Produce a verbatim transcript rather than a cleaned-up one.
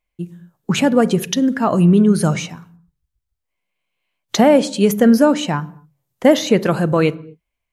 usiadła dziewczynka o imieniu Zosia. Cześć, jestem Zosia. Też się trochę boję.